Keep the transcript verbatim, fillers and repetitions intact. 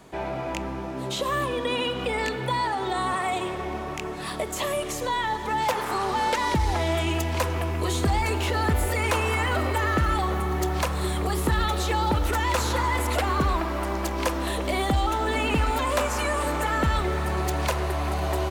Shining in the light, it takes my breath away. Wish they could see you now, without your precious crown. It only weighs you down.